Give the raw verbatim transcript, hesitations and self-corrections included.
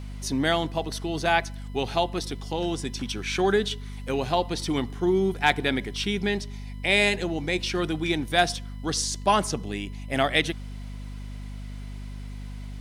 The Maryland Public Schools Act will help us to close the teacher shortage. It will help us to improve academic achievement, and it will make sure that we invest responsibly in our education.